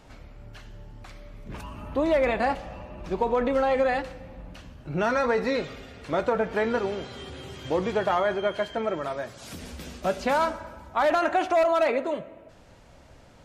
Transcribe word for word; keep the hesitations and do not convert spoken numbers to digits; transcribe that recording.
तू ये ग्रेट है जो को बॉडी बनाए करे? ना ना भाई जी, मैं तो ट्रेनर हूँ। बॉडी कटावे जगह कस्टमर बनावे। अच्छा, आइडन कस्टमर रहेगी तू?